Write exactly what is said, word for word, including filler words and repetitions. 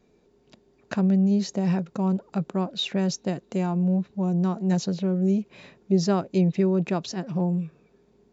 companies that have gone abroad stress that their move will not necessarily result in fewer jobs at home